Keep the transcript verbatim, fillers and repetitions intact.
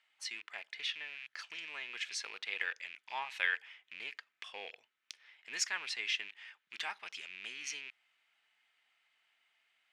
to practitioner, clean language facilitator, and author Nick Pohl. In this conversation, we talk about the amazing